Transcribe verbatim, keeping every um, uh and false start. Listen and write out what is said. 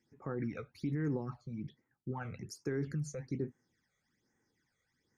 party of Peter Lougheed won its third consecutive